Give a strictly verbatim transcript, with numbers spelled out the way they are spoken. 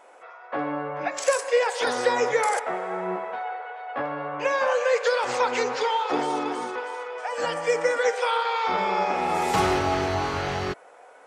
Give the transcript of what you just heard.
Accept me as your savior. Nail me to the fucking cross and let me be revived.